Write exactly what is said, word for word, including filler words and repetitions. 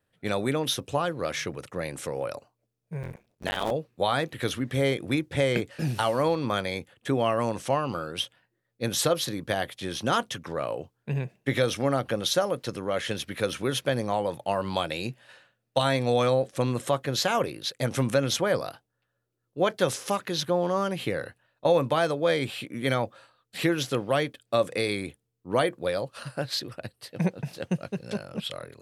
You know, we don't supply Russia with grain for oil. Mm. Now, why? Because we pay we pay our own money to our own farmers in subsidy packages not to grow, mm-hmm. because we're not going to sell it to the Russians because we're spending all of our money buying oil from the fucking Saudis and from Venezuela. What the fuck is going on here? Oh, and by the way, you know, here's the right of a right whale. See what I do? No, I'm sorry,